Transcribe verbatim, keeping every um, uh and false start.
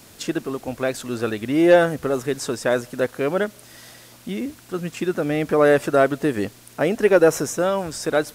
transmitida pelo Complexo Luz e Alegria e pelas redes sociais aqui da Câmara e transmitida também pela F W T V. A íntegra da sessão será